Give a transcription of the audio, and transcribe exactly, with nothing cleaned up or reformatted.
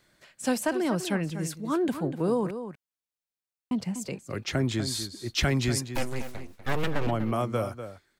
So suddenly so I was thrown into this wonderful world. world. Fantastic. So it changes, it changes everything. I remember my mother